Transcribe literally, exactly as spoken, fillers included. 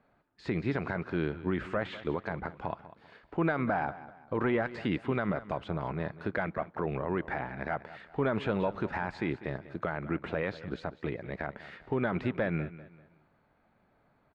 สิ่งที่สำคัญคือ refresh หรือว่าการพักผ่อนผู้นำแบบ reactive ผู้นำแบบตอบสนองเนี่ยคือการปรับปรุงแล้ว repair นะครับผู้นำเชิงลบคือ passive เนี่ยคือการ replace หรือสับเปลี่ยนนะครับผู้นำที่เป็น